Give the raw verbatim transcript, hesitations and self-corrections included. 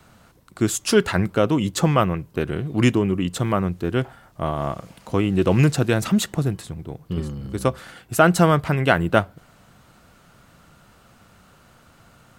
그 수출 단가도 이천만 원대를 우리 돈으로 이천만 원대를 어, 거의 이제 넘는 차들이 한 삼십 퍼센트 정도 됐습니다. 음. 그래서 싼 차만 파는 게 아니다.